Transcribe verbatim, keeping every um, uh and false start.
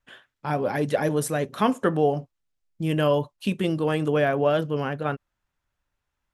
I, I, I was like comfortable, you know, keeping going the way I was, but when I got